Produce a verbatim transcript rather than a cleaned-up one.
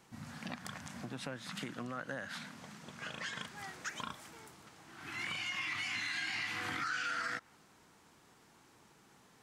I decided to keep them like this.